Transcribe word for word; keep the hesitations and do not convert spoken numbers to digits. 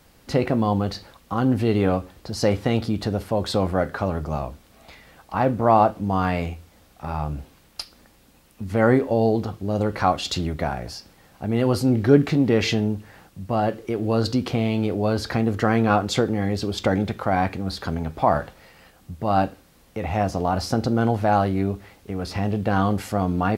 take a moment on video to say thank you to the folks over at Color Glow. I brought my um, very old leather couch to you guys. I mean, it was in good condition, but it was decaying. It was kind of drying out in certain areas. It was starting to crack and it was coming apart. But it has a lot of sentimental value. It was handed down from my